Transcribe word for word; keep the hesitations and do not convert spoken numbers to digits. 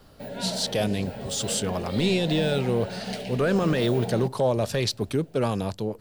Scanning på sociala medier och, och då är man med i olika lokala Facebookgrupper och annat och